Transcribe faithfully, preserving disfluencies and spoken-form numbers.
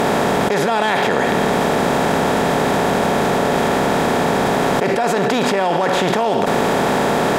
is not accurate. It doesn't detail what she told them.